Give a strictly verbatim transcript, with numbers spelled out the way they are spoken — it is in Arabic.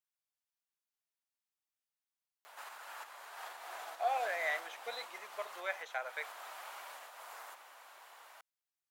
اه يعني مش كل الجديد برضو وحش على فكرة.